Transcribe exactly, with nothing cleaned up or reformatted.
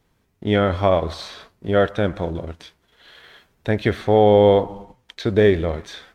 your house, your temple, Lord. Thank you for today, Lord.